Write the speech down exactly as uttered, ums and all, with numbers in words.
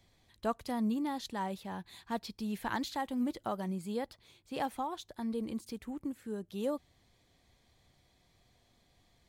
Doktor Nina Schleicher hat die Veranstaltung mitorganisiert. Sie erforscht an den Instituten für Geo